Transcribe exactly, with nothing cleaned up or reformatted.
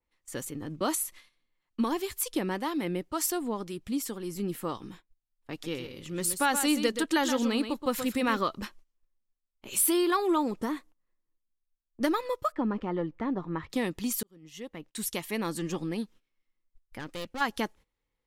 ça c'est notre boss, m'a averti que madame aimait pas ça voir des plis sur les uniformes. Fait que okay, je me suis pas assise de, de toute la journée, journée pour pas friper ma robe. Et c'est long, longtemps. Demande-moi pas comment elle a le temps de remarquer un pli sur une jupe avec tout ce qu'elle fait dans une journée. Quand elle est pas à quatre